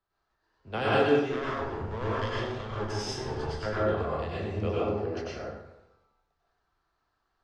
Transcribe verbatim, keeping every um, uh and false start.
Neither the army nor any of the citadels carried on any development chart.